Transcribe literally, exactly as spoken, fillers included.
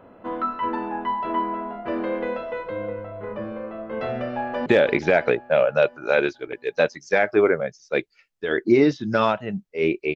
Yeah, exactly. No, and that that is what I did. That's exactly what I meant. It's like there is not an a, a